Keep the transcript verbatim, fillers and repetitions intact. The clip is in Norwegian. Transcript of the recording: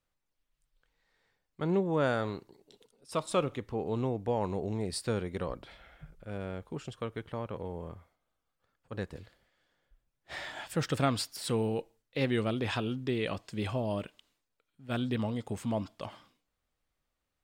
Men nå eh, satser dere på å nå barn og unge i større grad. Eh, hvordan skal dere klare å få det til? Først og fremst så er vi jo veldig heldige at vi har veldig mange konfirmanter.